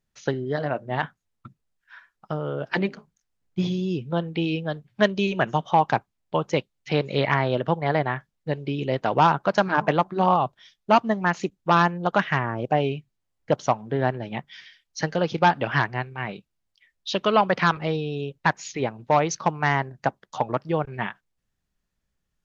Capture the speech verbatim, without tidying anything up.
ซื้ออะไรแบบเนี้ยเอออันนี้ก็ดีเงินดีเงินเงินดีเหมือนพอๆกับโปรเจกต์เทรน เอ ไอ อไออะไรพวกเนี้ยเลยนะเงินดีเลยแต่ว่าก็จะมาเป็นรอบๆรอบหนึ่งมาสิบวันแล้วก็หายไปเกือบสองเดือนอะไรเงี้ยฉันก็เลยคิดว่าเดี๋ยวหางานใหม่ฉันก็ลองไปทำไอ้อัดเสียง voice command กับของรถยนต์น่ะ